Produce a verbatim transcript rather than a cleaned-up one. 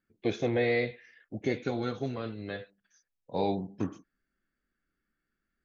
Depois também é o que é que é o erro humano, né? Ou porque